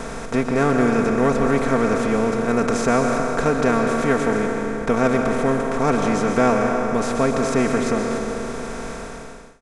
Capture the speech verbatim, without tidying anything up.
Dick now knew that the North would recover the field, and that the South, cut down fearfully, though having performed prodigies of valor, must fight to save herself.